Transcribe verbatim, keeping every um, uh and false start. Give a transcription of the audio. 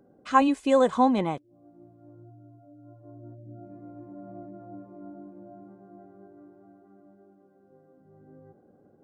how you feel at home in it.